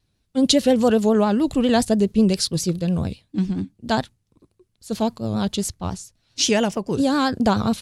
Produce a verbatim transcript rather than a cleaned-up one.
În ce fel vor evolua lucrurile, asta depinde exclusiv de noi. Uh-huh. Dar să facă acest pas. Și el a făcut. Ea, da, a